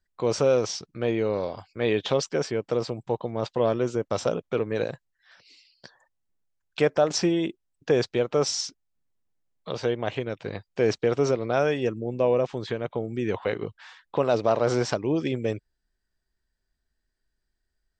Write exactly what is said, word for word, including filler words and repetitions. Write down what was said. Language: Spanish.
cosas medio, medio choscas y otras un poco más probables de pasar, pero mira, ¿qué tal si te despiertas? O sea, imagínate, te despiertas de la nada y el mundo ahora funciona como un videojuego, con las barras de salud, inven-